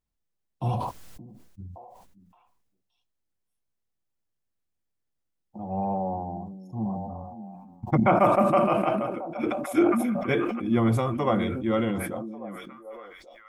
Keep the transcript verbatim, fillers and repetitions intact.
あ、ああ、そうなんだ。え、嫁さんとかに言われるんですか？